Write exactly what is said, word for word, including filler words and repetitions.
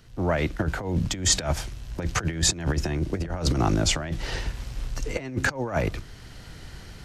write or co-do stuff, like produce and everything with your husband on this, right? And co-write.